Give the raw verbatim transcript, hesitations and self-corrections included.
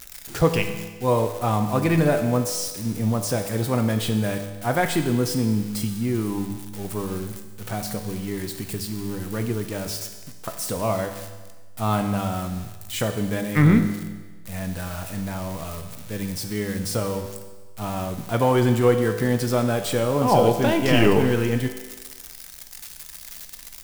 Cooking. Well, um, I'll get into that in one, in one sec. I just want to mention that I've actually been listening to you over the past couple of years because you were a regular guest, still are, on um, Sharp and Benning, mm-hmm. and uh, and now uh, Betting and Severe, and so um, I've always enjoyed your appearances on that show. And oh, so it's been, thank yeah, you. It's been really interesting.